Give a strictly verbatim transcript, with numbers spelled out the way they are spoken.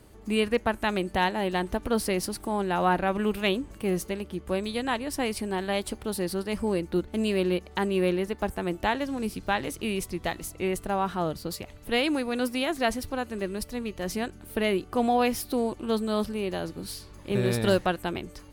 Líder departamental, adelanta procesos con la barra Blue Rain, que es del equipo de Millonarios. Adicional, ha hecho procesos de juventud en nivel, a niveles departamentales, municipales y distritales. Es trabajador social. Freddy, muy buenos días. Gracias por atender nuestra invitación. Freddy, ¿cómo ves tú los nuevos liderazgos en eh, nuestro departamento?